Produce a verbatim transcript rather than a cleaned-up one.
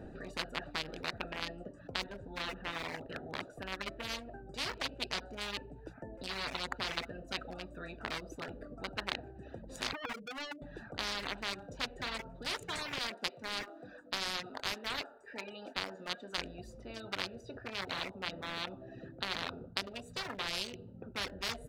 presets I highly recommend. I just love how it looks and everything. Do you think the update, you know, all caught up and it's like only three posts? Like, what the heck? So then, um, I have TikTok. Please follow me on TikTok. Um, I'm not creating as much as I used to, but I used to create a lot with my mom, um, and we still write, but this